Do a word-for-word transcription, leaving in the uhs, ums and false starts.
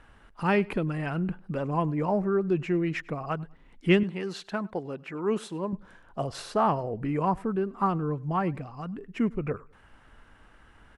I command that on the altar of the Jewish God, in his temple at Jerusalem, a sow be offered in honor of my god, Jupiter.